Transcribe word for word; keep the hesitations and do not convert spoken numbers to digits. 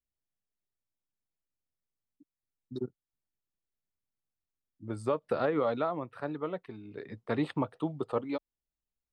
بالظبط، ايوه. لا، ما انت خلي بالك ال- التاريخ مكتوب بطريقه